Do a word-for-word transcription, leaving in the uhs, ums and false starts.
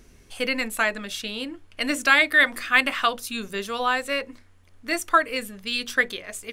hidden inside the machine. And this diagram kind of helps you visualize it. This part is the trickiest.